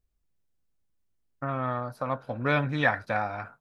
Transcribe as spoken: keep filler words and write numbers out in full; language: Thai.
เอ่อสำหรับผมเรื่องที่อยากจะ